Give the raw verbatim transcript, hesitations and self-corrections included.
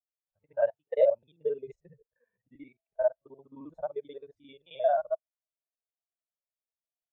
Tapi negara kita ya minder guys. Jadi kita tunggu dulu sampai dia ke sini ya.